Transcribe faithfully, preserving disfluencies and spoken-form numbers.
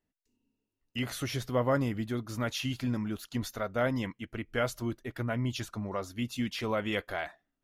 Их существование ведет к значительным людским страданиям и препятствует экономическому развитию человека.